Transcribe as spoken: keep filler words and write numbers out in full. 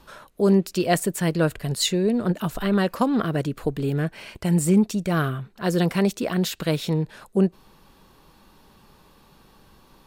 Und die erste Zeit läuft ganz schön und auf einmal kommen aber die Probleme, dann sind die da. Also dann kann ich die ansprechen und